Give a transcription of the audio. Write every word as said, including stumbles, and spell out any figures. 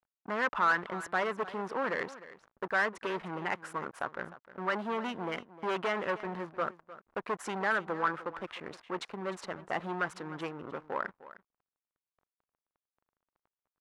Thereupon, in spite of the king's orders, the guards gave him an excellent supper, and when he had eaten it, he again opened his book, but could see none of the wonderful pictures, which convinced him that he must have been dreaming before.